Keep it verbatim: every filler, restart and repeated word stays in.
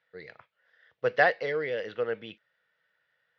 area. But that area is going to be